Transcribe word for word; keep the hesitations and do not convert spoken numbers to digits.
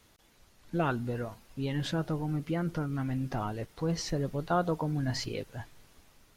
L'albero viene usato come pianta ornamentale e può essere potato come una siepe.